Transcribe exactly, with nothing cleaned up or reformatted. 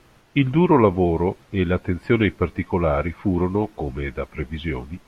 Il duro lavoro e l'attenzione ai particolari furono, come da previsioni